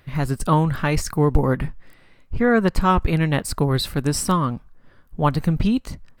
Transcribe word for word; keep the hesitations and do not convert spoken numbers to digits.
has its own high scoreboard. Here are the top internet scores for this song. Want to compete?